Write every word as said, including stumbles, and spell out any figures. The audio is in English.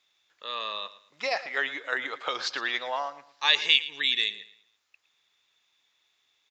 Uh, yeah, are you are you opposed to reading along? I hate reading.